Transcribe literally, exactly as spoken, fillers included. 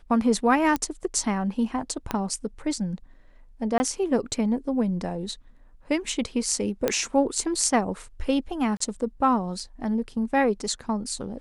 On his way out of the town he had to pass the prison, and as he looked in at the windows, whom should he see but Schwartz himself peeping out of the bars and looking very disconsolate.